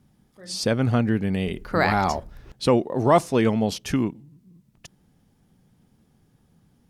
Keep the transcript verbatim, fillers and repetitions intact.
seven hundred eight. Correct. Wow. So roughly almost two.